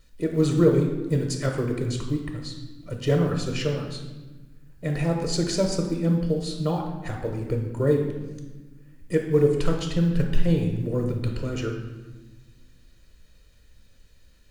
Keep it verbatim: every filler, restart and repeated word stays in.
It was really, in its effort against weakness, a generous assurance, and had the success of the impulse not happily been great, it would have touched him to pain more than to pleasure.